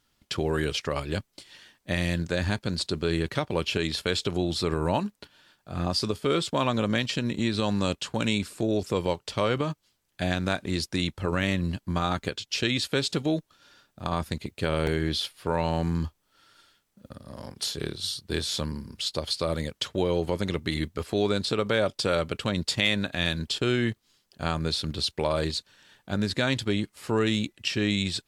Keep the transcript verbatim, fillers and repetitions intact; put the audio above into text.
Tory Australia, and there happens to be a couple of cheese festivals that are on. Uh, so the first one I'm going to mention is on the twenty-fourth of October, and that is the Prahran Market Cheese Festival. Uh, I think it goes from, uh, it says there's some stuff starting at twelve. I think it'll be before then, so about uh, between ten and two. Um, there's some displays, and there's going to be free cheese